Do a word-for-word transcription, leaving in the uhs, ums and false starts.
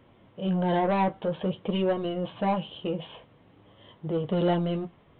en garabatos escriba mensajes desde la memoria